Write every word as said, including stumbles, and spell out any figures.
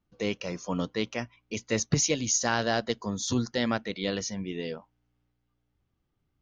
Biblioteca y Fonoteca está especializada de consulta de materiales en video.